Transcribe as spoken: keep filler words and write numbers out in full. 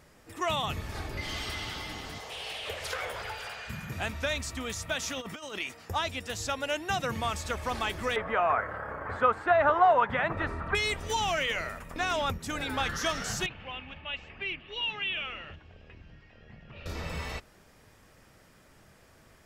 Gron! And thanks to his special ability, I get to summon another monster from my graveyard. So say hello again to Speed Warrior! Now I'm tuning my junk synchron with my Speed Warrior!